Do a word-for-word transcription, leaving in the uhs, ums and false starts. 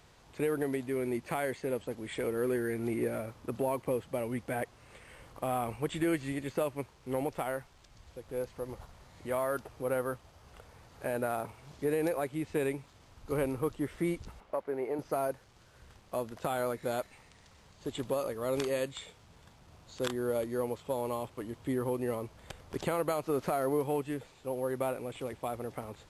Today we're going to be doing the tire sit-ups like we showed earlier in the uh, the blog post about a week back. Uh, what you do is you get yourself a normal tire like this from a yard, whatever, and uh, get in it like he's sitting. Go ahead and hook your feet up in the inside of the tire like that. Sit your butt like right on the edge, so you're uh, you're almost falling off, but your feet are holding you on. The counterbalance of the tire will hold you, so don't worry about it unless you're like five hundred pounds.